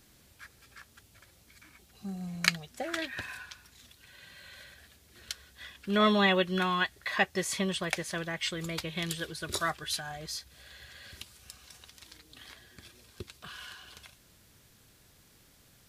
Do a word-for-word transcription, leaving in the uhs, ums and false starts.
right there. Normally I would not cut this hinge like this. I would actually make a hinge that was the proper size.